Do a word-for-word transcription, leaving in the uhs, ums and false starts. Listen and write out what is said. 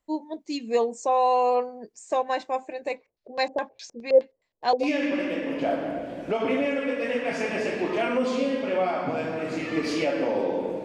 o motivo, ele só, só mais para a frente é que começa a perceber a siempre hay que escuchar. Lo primero que tenés que hacer es escuchar, no siempre vas a poder decir que sí a todo.